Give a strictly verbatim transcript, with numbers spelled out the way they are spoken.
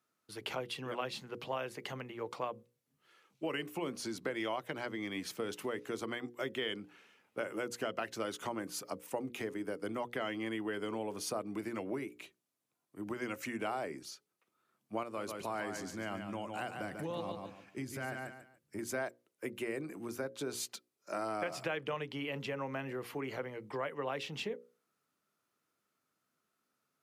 as a coach in relation to the players that come into your club. What influence is Benny Ikin having in his first week? Because, I mean, again, let's go back to those comments from Kevy that they're not going anywhere, then all of a sudden within a week, within a few days, one of those, those players, players is now, now not, not at that, that club. Well, is, is that, that, is that, again, was that just... Uh, That's Dave Donaghy and General Manager of Footy having a great relationship.